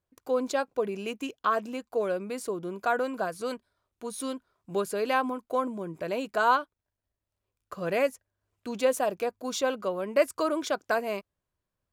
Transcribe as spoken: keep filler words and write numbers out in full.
कोनशाक पडिल्ली ती आदली कोळंबी सोदून काडून घासून पुसून बसयल्या म्हूण कोण म्हणटले हिका? खरेंच तुजेसारके कुशल गवंडेच करूंक शकतात हें.